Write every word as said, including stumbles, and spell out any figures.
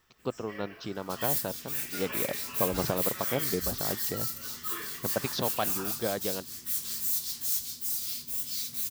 keturunan Cina Makassar kan, jadi ya, kalau masalah berpakaian bebas aja, yang penting sopan juga, jangan